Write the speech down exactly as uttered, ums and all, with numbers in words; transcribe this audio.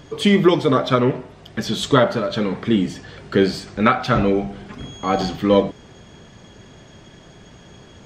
Two vlogs on that channel, and subscribe to that channel, please, because in that channel I just vlog